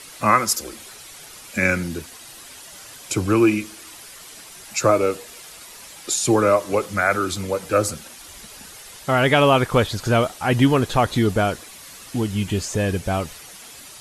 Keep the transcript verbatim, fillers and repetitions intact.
honestly, and to really try to sort out what matters and what doesn't. All right, I got a lot of questions because I, I do want to talk to you about what you just said about